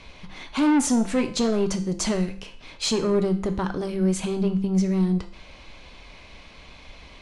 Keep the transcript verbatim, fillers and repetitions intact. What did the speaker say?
"Hand some fruit jelly to the Turk," she ordered the butler who was handing things around.